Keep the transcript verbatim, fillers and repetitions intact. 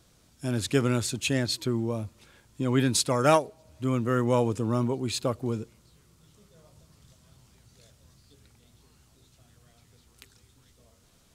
and it's given us a chance to, uh, you know, we didn't start out doing very well with the run, but we stuck with it.